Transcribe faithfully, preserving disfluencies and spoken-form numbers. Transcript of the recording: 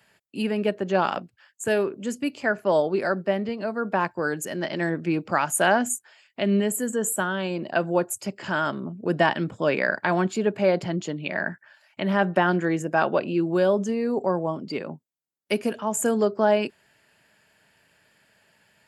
even get the job. So just be careful. We are bending over backwards in the interview process. And this is a sign of what's to come with that employer. I want you to pay attention here and have boundaries about what you will do or won't do. It could also look like